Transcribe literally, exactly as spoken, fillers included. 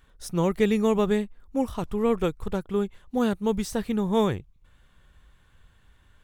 স্নৰ্কেলিঙৰ বাবে মোৰ সাঁতোৰৰ দক্ষতাক লৈ মই আত্মবিশ্বাসী নহয়।